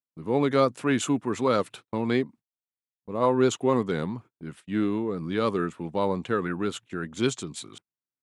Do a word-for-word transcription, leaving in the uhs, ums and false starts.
We've only got three supers left, Tony, but I'll risk one of them if you and the others will voluntarily risk your existences.